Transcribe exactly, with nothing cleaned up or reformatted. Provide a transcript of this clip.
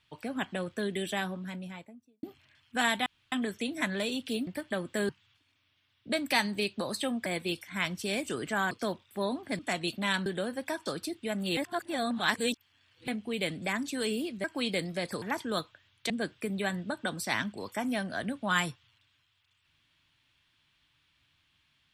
Bộ Kế hoạch Đầu tư đưa ra hôm hai mươi hai tháng chín và đang được tiến hành lấy ý kiến hình thức đầu tư. Bên cạnh việc bổ sung về việc hạn chế rủi ro thủ tục vốn hình tại Việt Nam đối với các tổ chức doanh nghiệp thấp hơn quả tươi, thêm quy định đáng chú ý về các quy định về thủ lách luật trong lĩnh vực kinh doanh bất động sản của cá nhân ở nước ngoài.